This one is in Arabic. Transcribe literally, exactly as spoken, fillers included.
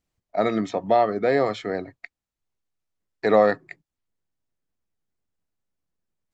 انا اللي مصبعها بايديا واشويها لك. ايه رايك؟